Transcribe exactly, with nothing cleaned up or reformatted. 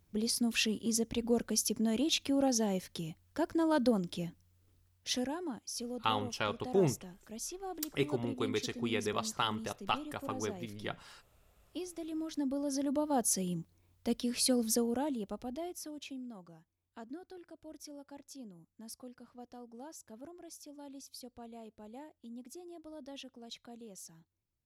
блеснувший из-за пригорка степной речки Уразаевки, как на ладонке. A un certo punto, e comunque invece qui è devastante, attacca, fa guerriglia. Издали можно было залюбоваться им. Таких сел в Зауралье попадается очень много. Одно только портило картину. Насколько хватал глаз, ковром расстилались все поля и поля, и нигде не было даже клочка леса.